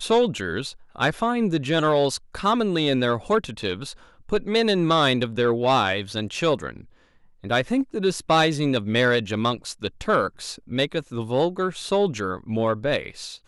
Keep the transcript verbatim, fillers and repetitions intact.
soldiers, I find the generals, commonly in their hortatives, put men in mind of their wives and children. And I think the despising of marriage amongst the Turks maketh the vulgar soldier more base.